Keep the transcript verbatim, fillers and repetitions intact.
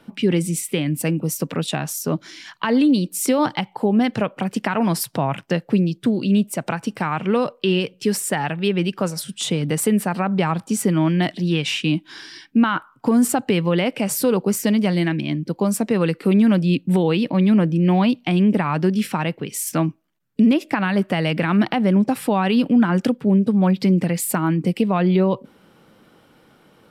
più resistenza in questo processo. All'inizio è come pr- praticare uno sport, quindi tu inizi a praticarlo e ti osservi e vedi cosa succede senza arrabbiarti se non riesci, ma consapevole che è solo questione di allenamento, consapevole che ognuno di voi, ognuno di noi è in grado di fare questo. Nel canale Telegram è venuta fuori un altro punto molto interessante che voglio